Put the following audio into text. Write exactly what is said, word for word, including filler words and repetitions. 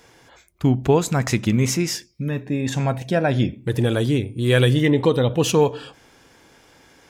του πώς να ξεκινήσεις με τη σωματική αλλαγή. Με την αλλαγή. Η αλλαγή γενικότερα. Πόσο,